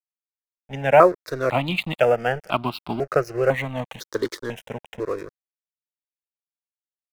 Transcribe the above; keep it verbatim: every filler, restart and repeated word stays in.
Мінерал – це неорганічний елемент або сполука з вираженою кристалічною структурою.